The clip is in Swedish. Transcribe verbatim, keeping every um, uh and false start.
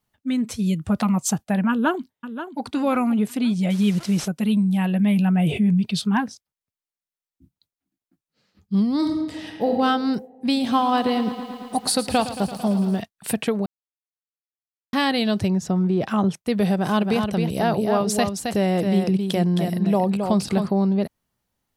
min tid på ett annat sätt däremellan. Och då var de ju fria givetvis att ringa eller mejla mig hur mycket som helst. Mm. Och um, vi har eh, också pratat om förtroende. Det här är någonting som vi alltid behöver arbeta, arbeta med, med oavsett, oavsett vilken, vilken lagkonstellation vi är.